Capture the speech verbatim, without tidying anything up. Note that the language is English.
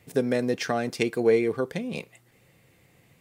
the men that try and take away her pain.